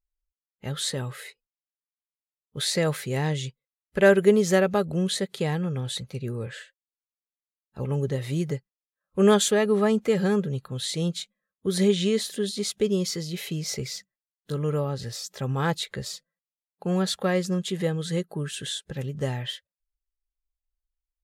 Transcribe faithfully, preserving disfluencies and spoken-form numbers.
É o self. O self age para organizar a bagunça que há no nosso interior. Ao longo da vida, o nosso ego vai enterrando no inconsciente os registros de experiências difíceis, dolorosas, traumáticas, com as quais não tivemos recursos para lidar.